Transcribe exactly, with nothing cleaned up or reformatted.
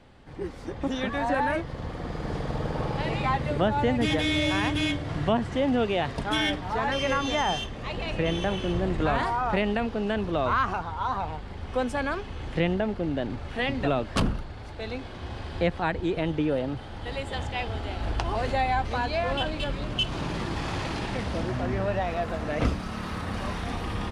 YouTube channel बस change हो गया। बस चेंज हो गया। चैनल के नाम क्या है? फ्रेंडम कुंदन ब्लॉग। फ्रेंडम कुंदन ब्लॉग। कौन सा नाम? फ्रेंडम Kundan blog. Spelling F R E N D O N. चलिए सब्सक्राइब हो जाएगा। हो जाएगा कभी कभी हो जाएगा सब्सक्राइब।